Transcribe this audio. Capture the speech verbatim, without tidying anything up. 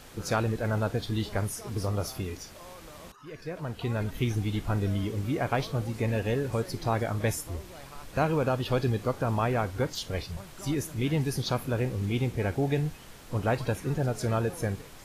soziale Miteinander natürlich ganz besonders fehlt. Wie erklärt man Kindern Krisen wie die Pandemie und wie erreicht man sie generell heutzutage am besten? Darüber darf ich heute mit Doktor Maja Götz sprechen. Sie ist Medienwissenschaftlerin und Medienpädagogin und leitet das internationale Zentrum